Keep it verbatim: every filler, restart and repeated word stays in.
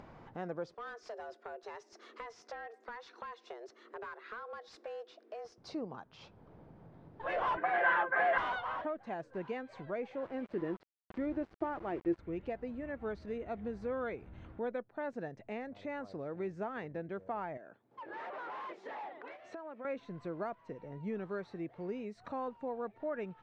And the response to those protests has stirred fresh questions about how much speech is too much. We want freedom, freedom! Protests against racial incidents drew the spotlight this week at the University of Missouri, where the president and chancellor resigned under fire. Celebrations erupted, and university police called for reporting